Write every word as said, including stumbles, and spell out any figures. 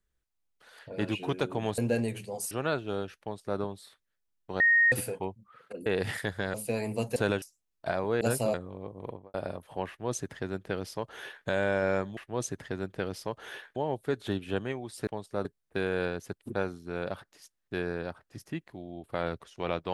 Et Euh, du coup, tu as j'ai commencé plein d'années que je danse. jeune âge, euh, je pense, la danse, pour être Tout à si fait. pro. Et Ça va faire une vingtaine. c'est la... Ah ouais, Là, ça. d'accord. Bah, franchement, c'est très intéressant. Euh, franchement, c'est très intéressant. Moi, en fait, j'ai jamais eu cette, je pense, là, cette, euh, cette phase euh, artiste, euh, artistique, ou enfin, que ce soit la danse.